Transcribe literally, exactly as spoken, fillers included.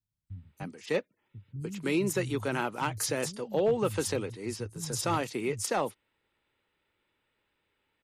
membership, which means that you can have access to all the facilities that the Society itself